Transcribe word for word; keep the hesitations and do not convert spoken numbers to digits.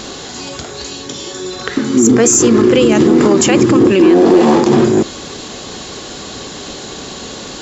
спасибо, приятно получать комплименты.